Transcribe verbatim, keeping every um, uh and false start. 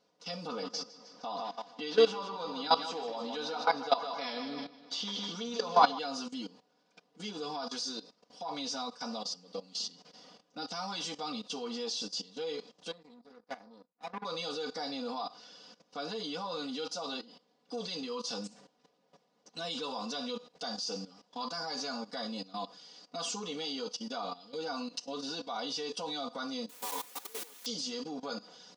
template 啊，也就是说，如果你要做，你就是按照 M T V 的话，一样是 view，view 的话就是画面上要看到什么东西，那它会去帮你做一些事情，所以遵循这个概念。啊，如果你有这个概念的话，反正以后呢，你就照着固定流程，那一个网站就诞生了，哦，大概这样的概念哦。那书里面也有提到了，我想我只是把一些重要的观念、细节部分